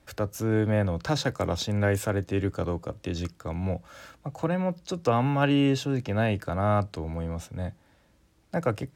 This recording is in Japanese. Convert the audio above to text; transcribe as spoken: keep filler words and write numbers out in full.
ふたつめの他者から信頼されているかどうかっていう実感も、まあ、これもちょっとあんまり正直ないかなと思いますね。なんか結